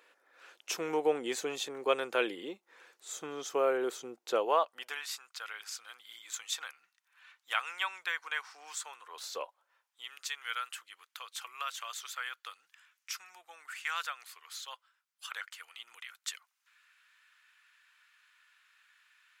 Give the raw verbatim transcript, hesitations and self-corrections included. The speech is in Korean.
충무공 이순신과는 달리 순수할 순자와 믿을 신자를 쓰는 이 이순신은 양녕대군의 후손으로서 임진왜란 초기부터 전라좌수사였던 충무공 휘하장수로서 활약해온 인물이었죠.